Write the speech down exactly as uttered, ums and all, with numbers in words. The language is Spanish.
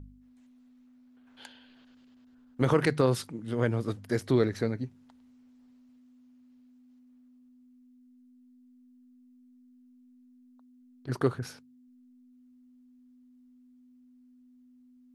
Mejor que todos. Bueno, es tu elección aquí. ¿Qué escoges?